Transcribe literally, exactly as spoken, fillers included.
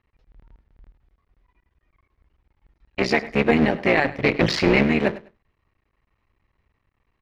És activa en el teatre, el cinema i la televisió.